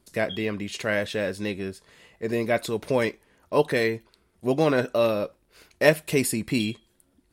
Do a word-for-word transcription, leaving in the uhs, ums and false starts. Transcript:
goddamn these trash ass niggas, and then got to a point, okay, we're gonna uh F K C P,